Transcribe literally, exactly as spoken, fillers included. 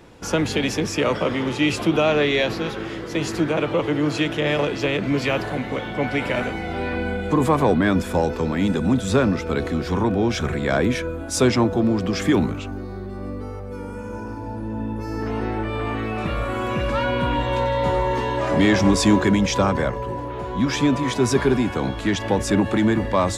Começamos a ser essencial para a biologia, estudar a essas, sem estudar a própria biologia, que ela já é demasiado complicada. Provavelmente faltam ainda muitos anos para que os robôs reais sejam como os dos filmes. Mesmo assim, o caminho está aberto e os cientistas acreditam que este pode ser o primeiro passo